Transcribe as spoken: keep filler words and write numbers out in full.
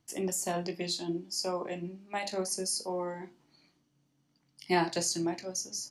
in the cell division, so in mitosis or, yeah, just in mitosis.